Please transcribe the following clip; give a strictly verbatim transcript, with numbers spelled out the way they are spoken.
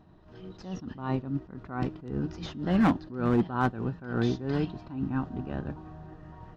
She doesn't bite them for try to. They don't really bother with her either. They just hang out together.